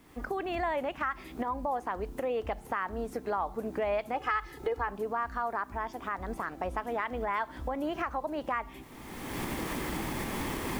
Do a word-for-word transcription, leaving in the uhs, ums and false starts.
คู่นี้เลยนะคะน้องโบสาวิตรีกับสามีสุดหล่อคุณเกรซนะคะด้วยความที่ว่าเข้ารับพระราชทานน้ำสังไปสักระยะหนึ่งแล้ววันนี้ค่ะเขาก็มีการ